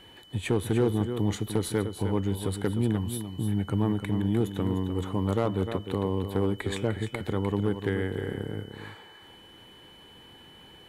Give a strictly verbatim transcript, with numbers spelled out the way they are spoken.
Нічого серйозного, тому що це все погоджується з Кабміном, з Мінекономіки, Мін'юстом, Верховною Радою, тобто це великий шлях, який треба робити